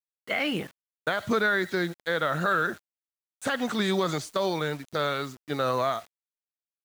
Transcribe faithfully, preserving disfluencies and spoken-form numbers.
Damn. That put everything at a hurt. Technically, it wasn't stolen because, you know, I,